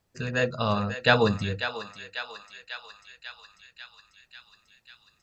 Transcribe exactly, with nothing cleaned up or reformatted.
तो लगता है अ, क्या बोलती है क्या बोलती है क्या बोलती है क्या बोलती है क्या बोलती है क्या बोलती है क्या बोलती है क्या बोलती है क्या बोलती है